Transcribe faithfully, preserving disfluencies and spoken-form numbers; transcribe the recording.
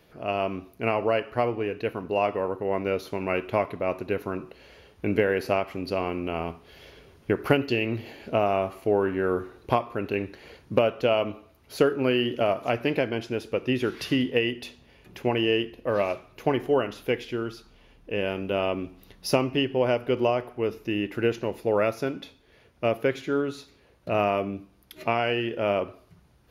Um, and I'll write probably a different blog article on this when I talk about the different and various options on uh, your printing uh, for your pop printing. But um, certainly, uh, I think I mentioned this, but these are T eight twenty-eight or uh, twenty-four inch fixtures, and um, some people have good luck with the traditional fluorescent uh, fixtures. Um, I uh,